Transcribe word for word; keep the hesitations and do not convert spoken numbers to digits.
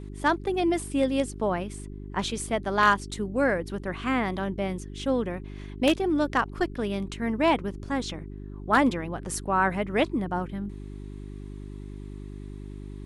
Something in Miss Celia's voice, as she said the last two words with her hand on Ben's shoulder, made him look up quickly and turn red with pleasure, wondering what the squire had written about him.